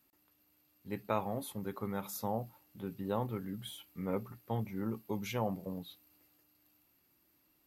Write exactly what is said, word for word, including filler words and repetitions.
Les parents sont des commerçants de biens de luxe, meubles, pendules, objets en bronze.